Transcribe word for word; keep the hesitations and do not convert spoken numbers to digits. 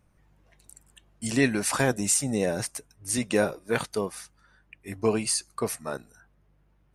Il est le frère des cinéastes Dziga Vertov et Boris Kaufman.